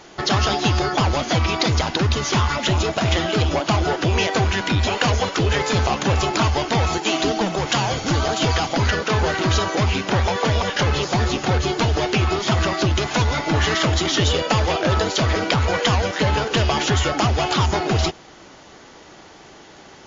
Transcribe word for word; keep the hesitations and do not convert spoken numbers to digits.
江山一幅画，我再披阵甲夺天下。身经百战，烈火当火不灭，斗志比天高。我逐日剑法破惊他，我 boss 地图过过招。紫阳血战黄成舟，我独仙火雨破皇宫。手提黄旗破金东，我必如享受最巅峰。武士手起是血刀，我尔等小人敢过招。人扔这把是血刀，我踏破五行。